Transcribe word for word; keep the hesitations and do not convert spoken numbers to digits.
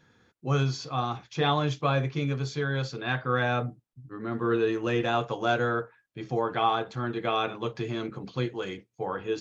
was uh, challenged by the king of Assyria, Sennacherib. Remember that he laid out the letter before God, turned to God and looked to him completely for his